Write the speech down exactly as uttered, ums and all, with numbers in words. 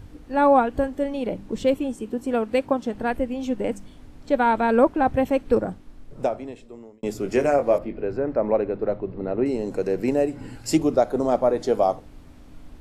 La o altă întâlnire cu șefii instituțiilor deconcentrate din județ, ce va avea loc la prefectură. Da, vine și domnul ministru Gerea, va fi prezent, am luat legătura cu dumnealui încă de vineri. Sigur, dacă nu mai apare ceva